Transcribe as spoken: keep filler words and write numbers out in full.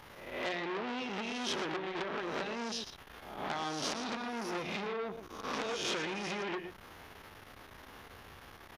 And many of these are doing different things. Um, sometimes the heel clips are easier to